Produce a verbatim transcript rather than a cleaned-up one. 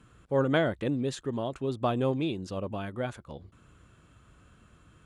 For an American, Miss Grammont was by no means autobiographical.